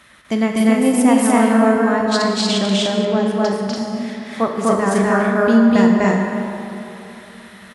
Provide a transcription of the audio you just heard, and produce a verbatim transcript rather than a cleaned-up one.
The next thing they said, however, watched and showed she wasn't, for it was about her being better.